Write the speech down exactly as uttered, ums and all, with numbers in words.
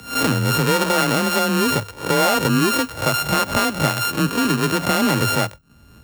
It's available on Amazon Music or all the music plus top podcasts included with your Prime membership.